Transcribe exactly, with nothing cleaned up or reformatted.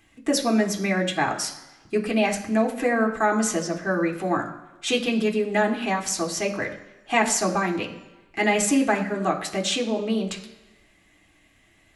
This woman's marriage vows. You can ask no fairer promises of her reform. She can give you none half so sacred, half so binding. And I see by her looks that she will mean to